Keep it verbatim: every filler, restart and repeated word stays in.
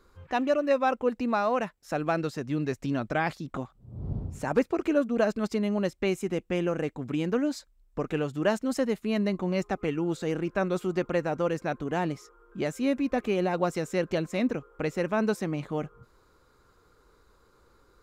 Cambiaron de barco a última hora, salvándose de un destino trágico. ¿Sabes por qué los duraznos tienen una especie de pelo recubriéndolos? Porque los duraznos se defienden con esta pelusa irritando a sus depredadores naturales, y así evita que el agua se acerque al centro, preservándose mejor.